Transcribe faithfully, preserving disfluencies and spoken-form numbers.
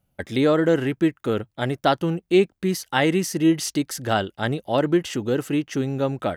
फाटली order repeat कर आनी तातूंत एक पीस आयरिस रीड स्टिक्स घाल आनी orbit sugar free chewing gum काड.